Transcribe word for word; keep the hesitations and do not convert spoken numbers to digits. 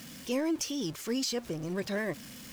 Guaranteed free shipping and returns.